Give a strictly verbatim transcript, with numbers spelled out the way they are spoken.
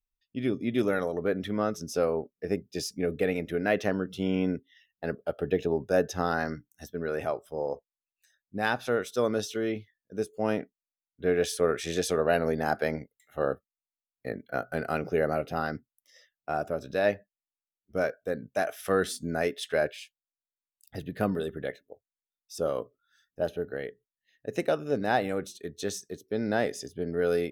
you do you do learn a little bit in two months. And so I think just, you know, getting into a nighttime routine and a, a predictable bedtime has been really helpful. Naps are still a mystery at this point. They're just sort of, she's just sort of randomly napping for an, uh, an unclear amount of time uh, throughout the day. But then that first night stretch has become really predictable. So that's been great. I think other than that, you know, it's it just, it's been nice. It's been really,